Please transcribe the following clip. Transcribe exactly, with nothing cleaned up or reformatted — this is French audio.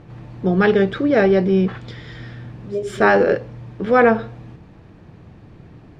Bon, malgré tout, il y a, il y a des... Ça, voilà.